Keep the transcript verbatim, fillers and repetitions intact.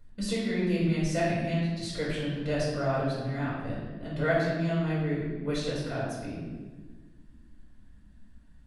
Mister Green gave me a second-hand description of the desperadoes in their outfit, and directed me on my route, wished us Godspeed.